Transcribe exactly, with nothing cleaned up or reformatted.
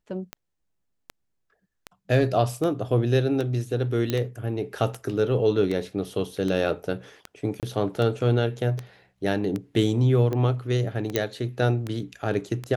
Evet, aslında hobilerin de bizlere böyle hani katkıları oluyor gerçekten sosyal hayata. Çünkü satranç oynarken yani beyni yormak ve hani gerçekten bir hareket